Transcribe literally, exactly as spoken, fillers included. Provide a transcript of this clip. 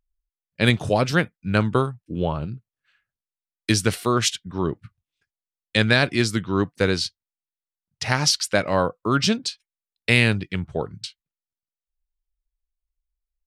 And in quadrant number one is the first group. And that is the group that is tasks that are urgent and important.